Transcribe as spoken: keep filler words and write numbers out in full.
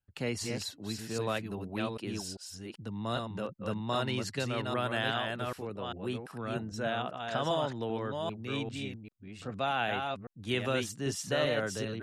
cases, we feel like the week is the mon- the, the money's going to run out before the week runs out. Come on, Lord, we need you. Provide. Give us this day our daily